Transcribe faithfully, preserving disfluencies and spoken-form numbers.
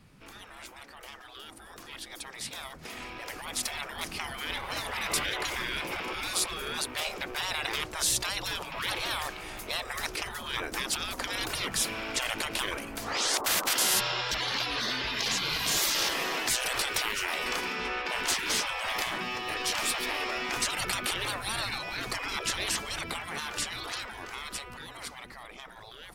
Using attorneys here in the great state of North Carolina, we're going to take those laws being debated at the state level right here in North Carolina. That's all coming up next. Seneca County. Seneca County. And Joseph Haber. Seneca County Radio. Welcome out, Chase Whitaker. I'm Joe Haber. Odds and Brewers, Whitaker and Haber live